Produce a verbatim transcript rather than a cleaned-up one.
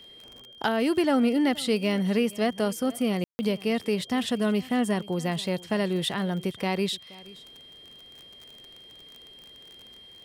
A jubileumi ünnepségen részt vett a szociális ügyekért és társadalmi felzárkózásért felelős államtitkár is.